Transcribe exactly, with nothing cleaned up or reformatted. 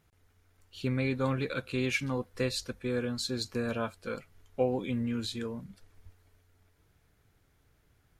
He made only occasional Test appearances thereafter, all in New Zealand.